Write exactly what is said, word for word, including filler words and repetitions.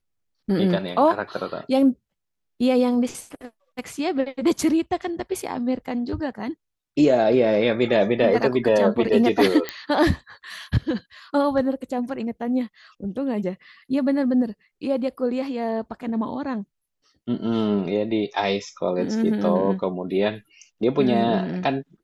Mm-mm. Ikan yang Oh, karakter utama. yang iya yang disleksia beda cerita kan, tapi si Amir Khan juga kan? Iya, iya, iya, beda, beda. Bentar Itu aku beda, kecampur beda ingetan. judul. Oh, bener kecampur ingetannya. Untung aja. Iya bener-bener. Iya dia kuliah ya pakai nama orang. Mm-mm, ya di Ice College gitu. Mm-mm. Kemudian dia punya Mm-mm. kan